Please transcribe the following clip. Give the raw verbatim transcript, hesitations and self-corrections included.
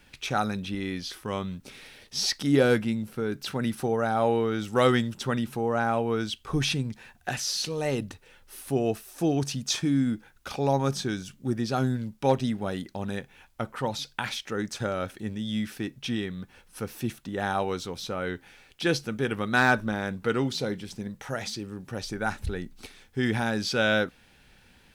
challenges, from ski erging for twenty-four hours, rowing twenty-four hours, pushing a sled for forty-two kilometers with his own body weight on it across AstroTurf in the U Fit gym for fifty hours or so. Just a bit of a madman, but also just an impressive, impressive athlete who has uh,